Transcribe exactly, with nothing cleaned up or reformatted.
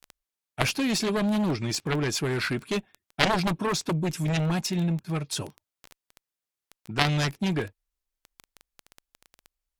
А что, если вам не нужно исправлять свои ошибки, а нужно просто быть внимательным творцом? Данная книга